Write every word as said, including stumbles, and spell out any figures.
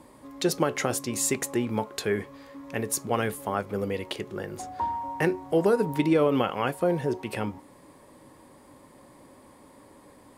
Just my trusty six D Mark two and its one oh five millimeter kit lens. And although the video on my iPhone has become